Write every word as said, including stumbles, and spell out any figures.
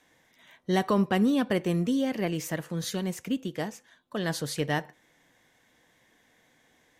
La compañía pretendía realizar funciones críticas con la sociedad.